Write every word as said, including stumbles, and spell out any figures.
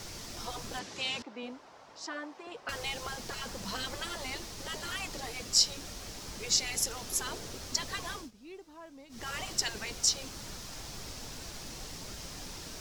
हम प्रत्येक दिन शांति आ निर्मलताक भावना लेल नहाइत रहैत छी, विशेष रूपसँ जखन हम भीड़ भाड़ में गाड़ी चलबैत छी।